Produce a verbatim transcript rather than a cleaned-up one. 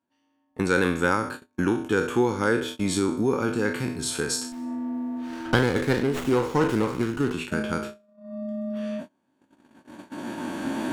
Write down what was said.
In seinem Werk Lob der Torheit diese uralte Erkenntnis fest. Eine Erkenntnis, die auch heute noch ihre Gültigkeit hat.